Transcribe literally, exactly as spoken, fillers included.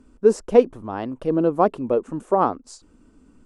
This cape of mine came in a Viking boat from France.